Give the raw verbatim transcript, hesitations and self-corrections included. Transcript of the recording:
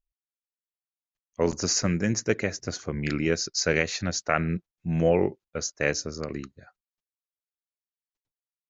Els descendents d'aquestes famílies segueixen estant molt esteses a l'illa.